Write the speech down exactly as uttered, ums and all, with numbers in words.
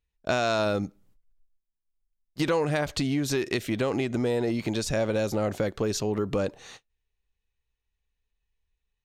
Um, you don't have to use it if you don't need the mana. You can just have it as an artifact placeholder, but